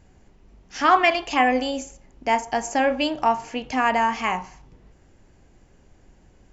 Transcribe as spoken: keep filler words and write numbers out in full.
How many calories does a serving of Fritada have?